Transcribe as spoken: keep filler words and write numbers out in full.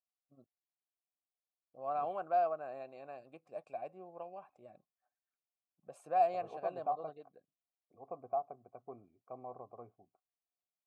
إمم. هو أنا عمومًا بقى وأنا يعني أنا جِبت الأكل عادي وروّحت يعني، بس بقى إيه طب أنا القطط شغّلني الموضوع ده بتاعتك جدًا. القطط بتاعتك بتاكل كام مرّة dry food؟